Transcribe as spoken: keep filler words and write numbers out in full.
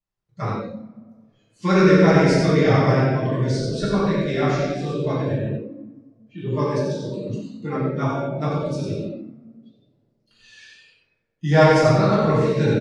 cale, fără de care istoria are controversă nu se poate încheia și Hristos poate veni. Și dovadă este ochii noștri. Până acum n-a putut să vină. Iar Satana profită